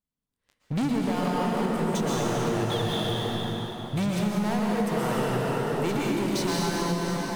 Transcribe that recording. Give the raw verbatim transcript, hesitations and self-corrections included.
Bir ila on üç ayetler. Bilginler ve tarih, veri geçen